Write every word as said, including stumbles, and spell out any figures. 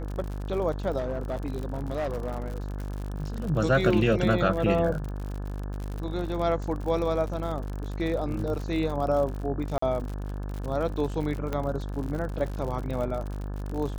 पर चलो अच्छा था यार, काफी जो मजा आता था हमें उसमें। मजा कर लिया उतना काफी है यार। क्योंकि जो हमारा फुटबॉल वाला था ना, उसके अंदर से ही हमारा वो भी था, हमारा दो सौ मीटर का हमारे स्कूल में ना ट्रैक था भागने वाला, तो उस